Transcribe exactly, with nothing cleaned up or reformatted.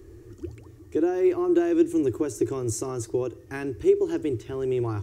G'day, I'm David from the Questacon Science Squad, and people have been telling me my